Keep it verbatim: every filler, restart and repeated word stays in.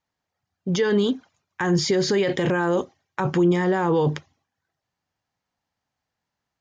Johnny, ansioso y aterrado, apuñala a Bob.